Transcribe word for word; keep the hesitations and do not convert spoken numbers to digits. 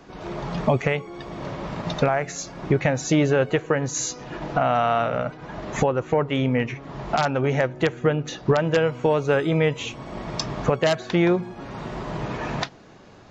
Okay, like you can see the difference uh, for the four D image, and we have different render for the image for depth view.